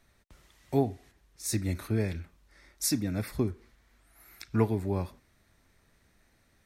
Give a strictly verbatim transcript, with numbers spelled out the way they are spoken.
Oh ! c'est bien cruel, c'est bien affreux ! Le revoir.